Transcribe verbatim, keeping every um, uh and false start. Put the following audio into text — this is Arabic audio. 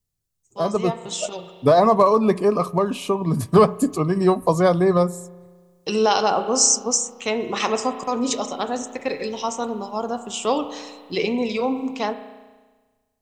اه ده فظيع بت... في الشغل. ده انا بقول لك ايه الاخبار الشغل دلوقتي تقولي لي يوم فظيع ليه بس؟ لا لا، بص بص، كان ما ما تفكرنيش اصلا، انا مش عايزه افتكر ايه اللي حصل النهارده في الشغل، لان اليوم كان